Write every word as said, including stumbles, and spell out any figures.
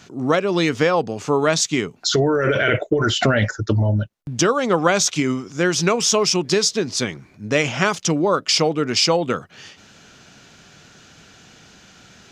readily available for rescue? So we're at, at a quarter strength at the moment. During a rescue, there's no social distancing. They have to work shoulder to shoulder.